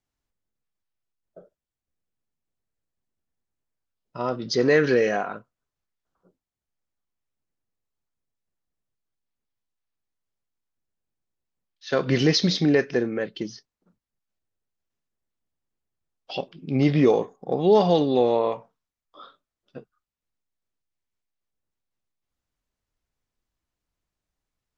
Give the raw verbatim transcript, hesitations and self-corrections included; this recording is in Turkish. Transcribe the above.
Abi Cenevre ya. Şu Birleşmiş Milletler'in merkezi. Ha, New York. Allah Allah.